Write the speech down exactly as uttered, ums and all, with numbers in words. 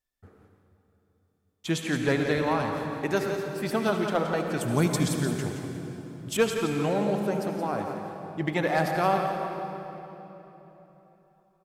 Just your day-to-day life. It doesn't, see, sometimes we try to make this way too spiritual. Just the normal things of life. You begin to ask God,